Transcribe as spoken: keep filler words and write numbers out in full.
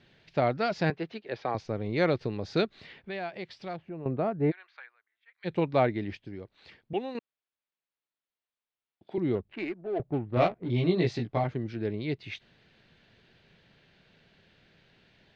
miktarda sentetik esansların yaratılması veya ekstraksiyonunda devrim sayılabilecek metodlar geliştiriyor. Bunun kuruyor ki bu okulda yeni nesil parfümcülerin yetiştiği